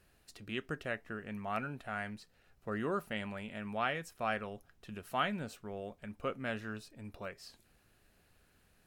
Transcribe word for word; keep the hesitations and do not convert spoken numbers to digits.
to be a protector in modern times for your family and why it's vital to define this role and put measures in place.